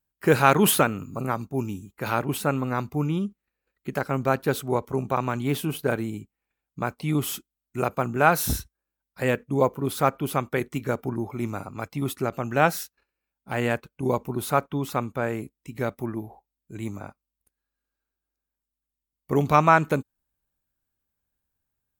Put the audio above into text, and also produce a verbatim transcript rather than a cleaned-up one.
keharusan mengampuni. Keharusan mengampuni. Kita akan baca sebuah perumpamaan Yesus dari Matius delapan belas ayat dua puluh satu sampai tiga puluh lima. Matius delapan belas ayat dua puluh satu sampai tiga puluh lima. Perumpamaan tentang